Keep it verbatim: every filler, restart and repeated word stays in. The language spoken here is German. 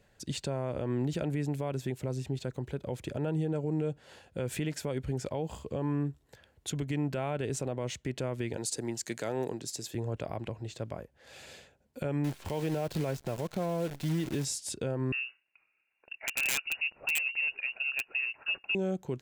ich da ähm, nicht anwesend war, deswegen verlasse ich mich da komplett auf die anderen hier in der Runde. Äh, Felix war übrigens auch ähm, zu Beginn da, der ist dann aber später wegen eines Termins gegangen und ist deswegen heute Abend auch nicht dabei. Ähm, Frau Renate Leistner-Rocker, die ist ähm, kurz